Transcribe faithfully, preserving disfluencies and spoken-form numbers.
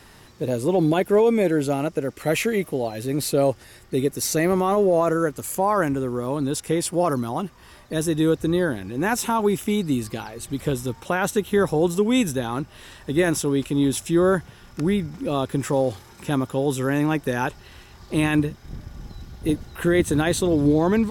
that has little micro emitters on it that are pressure equalizing, so they get the same amount of water at the far end of the row, in this case watermelon, as they do at the near end. And that's how we feed these guys, because the plastic here holds the weeds down, again, so we can use fewer weed uh, control chemicals or anything like that, and it creates a nice little warm environment